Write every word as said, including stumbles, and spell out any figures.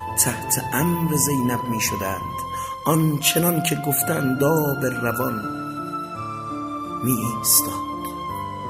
تحت امر زینب می شدند، آنچنان که گفتند آب روان می ایستاد.